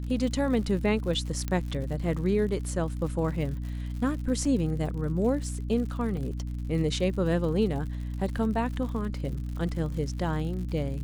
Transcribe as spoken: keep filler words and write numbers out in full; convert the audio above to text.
He determined to vanquish the specter that had reared itself before him, not perceiving that remorse incarnate, in the shape of Evelina, had come back to haunt him until his dying day.